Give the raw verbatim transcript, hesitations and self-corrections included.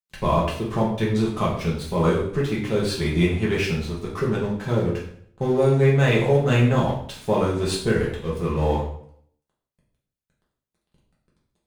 But the promptings of conscience follow pretty closely the inhibitions of the criminal code, although they may or may not follow the spirit of the law.